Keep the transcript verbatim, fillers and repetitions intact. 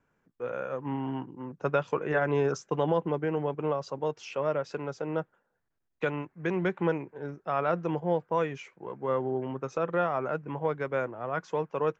أم، تداخل يعني اصطدامات ما بينه وما بين العصابات، الشوارع سنة سنة. كان بين بيكمان على قد ما هو طايش و- و- ومتسرع، على قد ما هو جبان، على عكس والتر وايت.